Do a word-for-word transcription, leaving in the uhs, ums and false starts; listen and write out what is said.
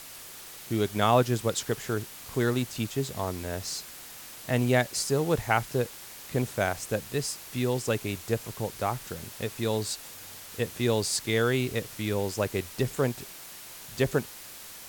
who acknowledges what Scripture clearly teaches on this, and yet still would have to confess that this feels like a difficult doctrine. It feels, it feels scary. It feels like a different, different